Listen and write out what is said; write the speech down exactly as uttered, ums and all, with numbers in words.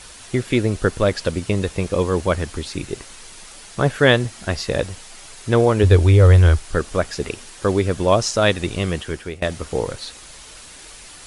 Here, feeling perplexed, I began to think over what had preceded. "My friend," I said, "no wonder that we are in a perplexity, for we have lost sight of the image which we had before us.